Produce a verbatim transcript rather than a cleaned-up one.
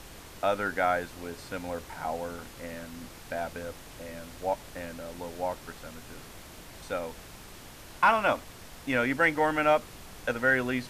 other guys with similar power and BABIP and walk and uh, low walk percentages. So I don't know. You know, you bring Gorman up at the very least